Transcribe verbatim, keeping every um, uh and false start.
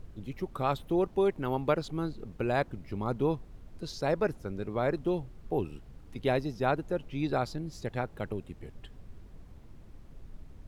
یہِ چھُ خاص طور پٲٹھۍ نومبرَس منٛز بلیک جمعہ دۄہ تہٕ سائبر ژٔنٛدٕروارِ دۄہ پوٚز تِکیازِ زیادٕ تر چیز آسن سٮ۪ٹھاہ کٹوتی پٮ۪ٹھ۔